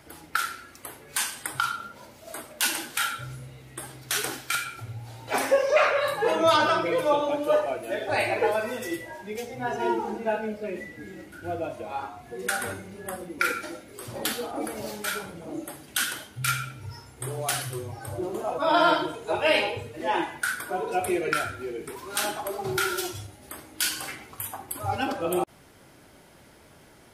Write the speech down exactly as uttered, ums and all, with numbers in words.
Siyempre, katawan yun eh. Hindi kasi nasa hindi natin size. Wala siya. Hindi natin hindi natin size. Okay! Ayan. Nakira niya. Ano?